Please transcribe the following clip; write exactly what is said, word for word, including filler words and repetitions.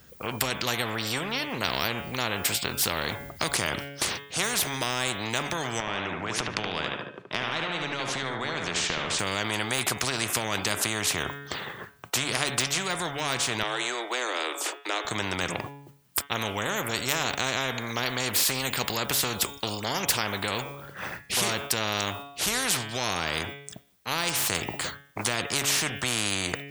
But like a reunion? No, I'm not interested, sorry. Okay, here's my number one with a bullet. And I don't even know if you're aware of this show, so I mean, it may completely fall on deaf ears here. Do you, did you ever watch and are you aware of Malcolm in the Middle? I'm aware of it, yeah. I, I might, may have seen a couple episodes a long time ago. But uh, here's why I think that it should be